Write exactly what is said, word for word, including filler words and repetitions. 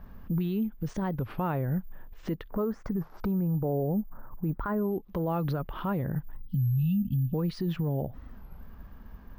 We, beside the fire, sit close to the steaming bowl. We pile the logs up higher, and voices roll.